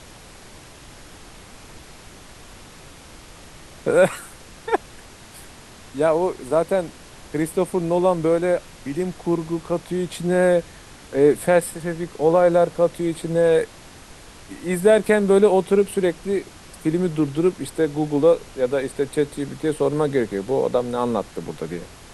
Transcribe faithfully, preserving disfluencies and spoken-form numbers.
Ya o zaten Christopher Nolan böyle bilim kurgu katıyor içine, e, felsefik olaylar katıyor içine. İzlerken böyle oturup sürekli filmi durdurup işte Google'a ya da işte ChatGPT'ye sormak gerekiyor. Bu adam ne anlattı burada diye.